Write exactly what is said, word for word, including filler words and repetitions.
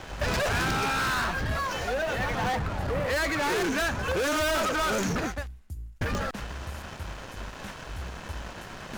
ايه يا جدعان ده؟